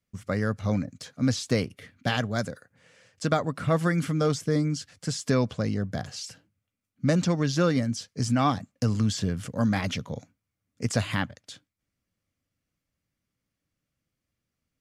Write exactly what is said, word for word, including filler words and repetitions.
by your opponent, a mistake, bad weather. It's about recovering from those things to still play your best. Mental resilience is not elusive or magical. It's a habit.